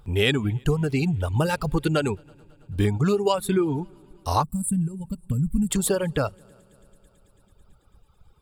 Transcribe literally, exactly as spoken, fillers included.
నేను వింటోన్నది నమ్మలేకపోతున్నాను! బెంగుళూరు వాసులు ఆకాశంలో ఒక తలుపుని చూశారంట!